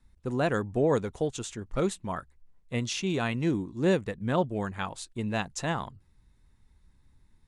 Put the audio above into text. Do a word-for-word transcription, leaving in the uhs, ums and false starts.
The letter bore the Colchester postmark, and she, I knew, lived at Melbourne House in that town.